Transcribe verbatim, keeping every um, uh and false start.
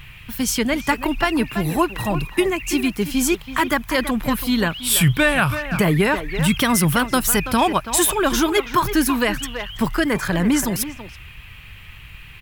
Professionnel t'accompagne pour reprendre une activité physique adaptée à ton profil. Super! D'ailleurs, du quinze au vingt-neuf septembre, ce sont leurs journées portes ouvertes. Pour connaître la maison